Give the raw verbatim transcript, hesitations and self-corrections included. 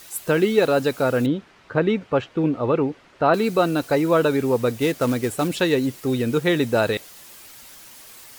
ಸ್ಥಳೀಯ ರಾಜಕಾರಣಿ ಖಲೀದ್ ಪಶ್ತೂನ್ ಅವರು ತಾಲಿಬಾನ್ನ ಕೈವಾಡವಿರುವ ಬಗ್ಗೆ ತಮಗೆ ಸಂಶಯ ಇತ್ತು ಎಂದು ಹೇಳಿದ್ದಾರೆ.